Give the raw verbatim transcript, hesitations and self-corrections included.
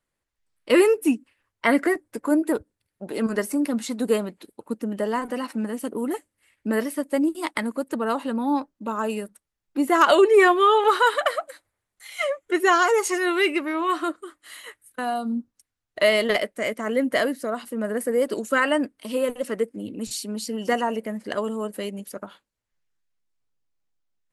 يا بنتي، انا كنت كنت المدرسين كانوا بيشدوا جامد، وكنت مدلعه دلع في المدرسه الاولى. المدرسه التانية انا كنت بروح لماما بعيط، بيزعقوني يا ماما. بيزعقني عشان انا واجب يا ماما. ف آه، لا ات- اتعلمت قوي بصراحه في المدرسه ديت، وفعلا هي اللي فادتني، مش مش الدلع اللي كان في الاول هو اللي فادني بصراحه.